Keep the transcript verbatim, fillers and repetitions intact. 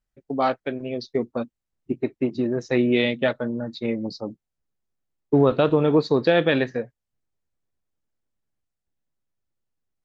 को बात करनी है उसके ऊपर कि कितनी चीजें सही है, क्या करना चाहिए वो सब। तू बता, तूने कुछ सोचा है पहले से?